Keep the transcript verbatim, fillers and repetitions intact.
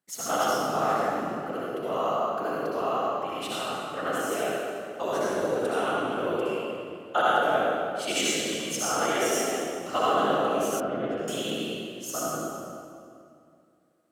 सासुभाषणं कृत्वा कृत्वा तेषां व्रणस्य औषधोपचारं करोति। अत्र शिशुचिकित्सालयस्य भवनमपि सम्यक् सन्